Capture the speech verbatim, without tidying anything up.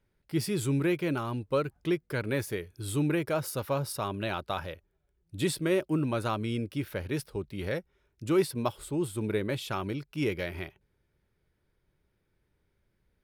کسی زمرے کے نام پر کلک کرنے سے زمرے کا صفحہ سامنے آتا ہے جس میں ان مضامین کی فہرست ہوتی ہے جو اس مخصوص زمرے میں شامل کیے گئے ہیں۔